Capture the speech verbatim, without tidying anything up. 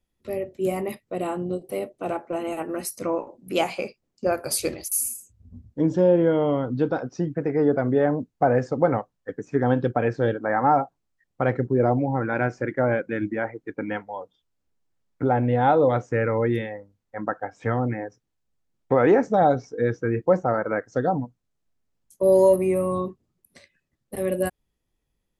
Súper bien esperándote para planear nuestro viaje de vacaciones. En serio, yo ta- sí, fíjate que yo también para eso, bueno, específicamente para eso era la llamada, para que pudiéramos hablar acerca de- del viaje que tenemos planeado hacer hoy en, en vacaciones. ¿Todavía estás este, dispuesta, verdad, que salgamos? Obvio, la verdad.